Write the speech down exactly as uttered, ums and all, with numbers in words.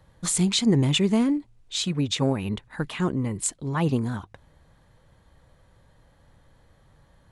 Sanction the measure, then? She rejoined, her countenance lighting up.